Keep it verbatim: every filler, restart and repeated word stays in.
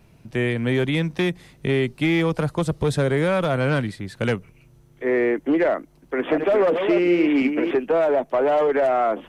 En Medio Oriente, eh, ¿qué otras cosas puedes agregar al análisis, Caleb? Eh, mira, presentado así, presentadas las palabras